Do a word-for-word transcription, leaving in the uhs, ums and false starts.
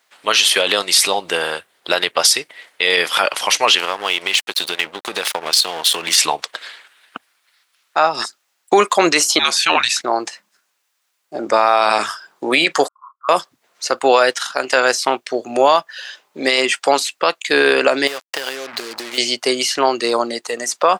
Moi, je suis allé en Islande euh, l'année passée et vra- franchement, j'ai vraiment aimé. Je peux te donner beaucoup d'informations sur l'Islande. Ah, cool comme destination, l'Islande. Bah oui, pourquoi pas. Ça pourrait être intéressant pour moi, mais je pense pas que la meilleure période de, de visiter l'Islande est en été, n'est-ce pas?